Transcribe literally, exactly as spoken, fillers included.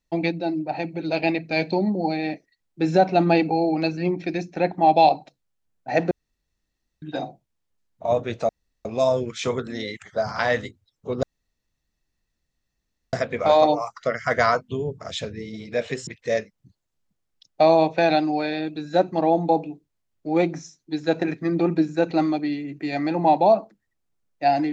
جدا بحب الأغاني بتاعتهم، وبالذات لما يبقوا نازلين في ديس تراك مع بعض. بحب جدا. اه بيطلعوا شغل بيبقى عالي، كل واحد بيبقى اه. يطلع اكتر حاجة عنده عشان ينافس بالتاني. اه فعلا، وبالذات مروان بابلو ويجز، بالذات الاتنين دول بالذات لما بي... بيعملوا مع بعض يعني.